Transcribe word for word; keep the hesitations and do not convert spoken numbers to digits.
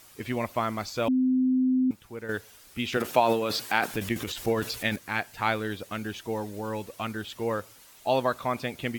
If you want to find myself on Twitter, be sure to follow us at the Duke of Sports and at Tyler's underscore world underscore. All of our content can be